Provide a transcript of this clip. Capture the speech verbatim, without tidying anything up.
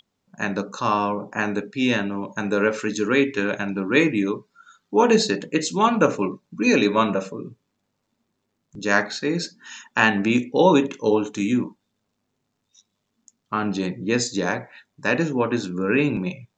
and the car and the piano and the refrigerator and the radio. What is it? It's wonderful, really wonderful. Jack says, and we owe it all to you. Aunt Jane, yes, Jack, that is what is worrying me.